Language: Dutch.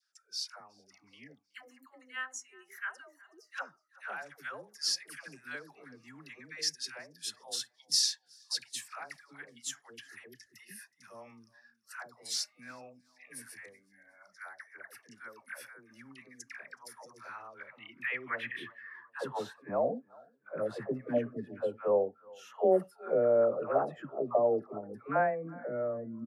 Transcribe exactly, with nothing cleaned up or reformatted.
Het is uh, op die manier. En die combinatie die gaat ook goed? Ja, ja eigenlijk wel. Dus ik vind het leuk om met nieuwe dingen bezig te zijn. Dus als, iets, als ik iets vaak doe en iets wordt repetitief, dan ga ik al snel in de verveling uh, raken. Ja, ik vind het leuk om even nieuwe dingen te kijken, wat valt te halen. En die neomatjes, dat is wel snel. Uh, als ik niet mee vind, is het wel schot, uh, relaties opbouwen op lange termijn. Um,